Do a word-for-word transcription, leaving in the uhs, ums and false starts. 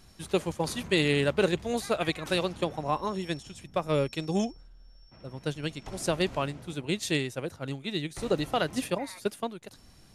du stuff offensif, mais la belle réponse avec un Tyron qui en prendra un, revenge tout de suite par euh, Kendrew. L'avantage numérique est conservé par l'Into the Breach et ça va être à Leongui et Yuxo d'aller faire la différence sur cette fin de quatrième.